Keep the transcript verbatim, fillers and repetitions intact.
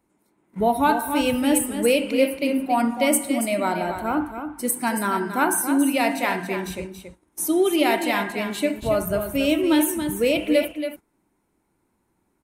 बहुत famous weight lifting contest होने वाला था जिसका नाम था Surya championship. Surya championship was the famous weight lift